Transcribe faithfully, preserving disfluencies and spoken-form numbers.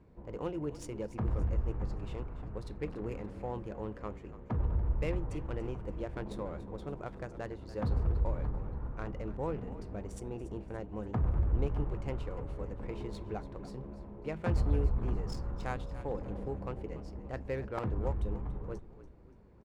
that the only way to save their people from ethnic persecution was to break away and form their own country. Buried deep underneath the Biafran soil was one of Africa's largest reserves of crude oil, and emboldened by the seemingly infinite money making potential for the precious black toxin, Biafran's new leaders charged forward in full confidence that very ground they walked on was